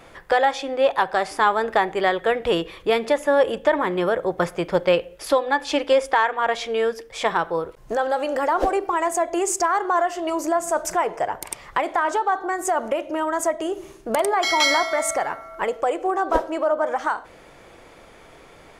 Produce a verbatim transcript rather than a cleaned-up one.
कला शिंदे, आकाश सावंत, कांतीलाल कंठे यांच्यासह इतर मान्यवर उपस्थित होते। Somnath Shirke, star Maharashtra news, Shahapur. नवनवीन घडामोडी पाहण्यासाठी स्टार महाराष्ट्र न्यूजला सबस्क्राइब करा आणि ताज्या बातम्यांचे अपडेट मिळवण्यासाठी बेल आयकॉनला प्रेस करा आणि परिपूर्ण बातमीबरोबर रहा।